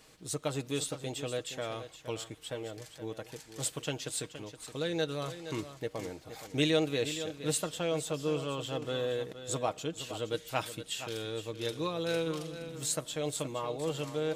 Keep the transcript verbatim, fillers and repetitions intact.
Z okazji dwudziestopięciolecia polskich przemian było takie rozpoczęcie cyklu. Kolejne dwa? Hmm, nie pamiętam. Milion dwieście. Wystarczająco dużo, żeby zobaczyć, żeby trafić w obiegu, ale wystarczająco mało, żeby